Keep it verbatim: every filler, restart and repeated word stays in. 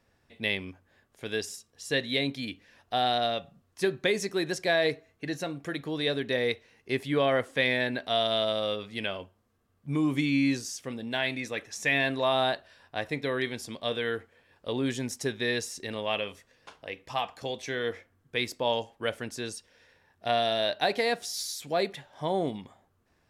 Name for this said Yankee. Uh, so basically, this guy, he did something pretty cool the other day. If you are a fan of, you know, movies from the nineties like The Sandlot, I think there were even some other allusions to this in a lot of like pop culture, baseball references. Uh, I K F swiped home